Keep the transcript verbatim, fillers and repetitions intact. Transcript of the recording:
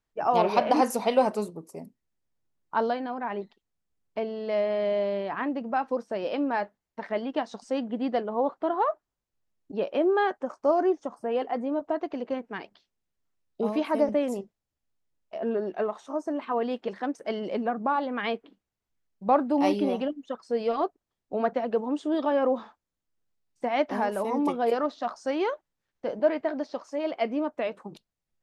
يعني اه لو يا حد اما. حاسه حلو هتظبط يعني. الله ينور عليكي. ال- عندك بقى فرصة، يا اما تخليكي على الشخصية الجديدة اللي هو اختارها، يا اما تختاري الشخصية القديمة بتاعتك اللي كانت معاكي. اه وفي حاجة فهمت. تاني، ال- ال- الاشخاص اللي حواليك الخمس ال- الاربعة اللي معاكي برضو ممكن يجي ايوه. لهم شخصيات وما تعجبهمش ويغيروها. ساعتها اه لو هم فهمتك. غيروا الشخصية، تقدري تاخدي الشخصية القديمة بتاعتهم.